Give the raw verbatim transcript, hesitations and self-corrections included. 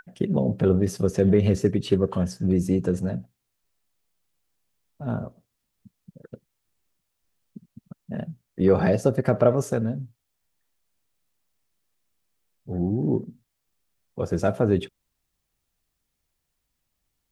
Que bom, pelo visto você é bem receptiva com as visitas, né? Ah, é. E o resto fica para você, né? Uh, você sabe fazer, tipo,